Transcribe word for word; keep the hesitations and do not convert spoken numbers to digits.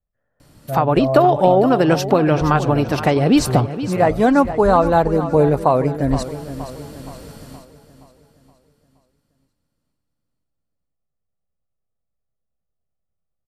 favorito o uno de los pueblos más bonitos que haya visto. Mira, yo no puedo hablar de un pueblo favorito en España.